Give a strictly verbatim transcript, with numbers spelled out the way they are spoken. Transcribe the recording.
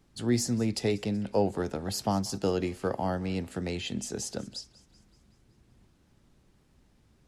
has recently taken over the responsibility for Army information systems.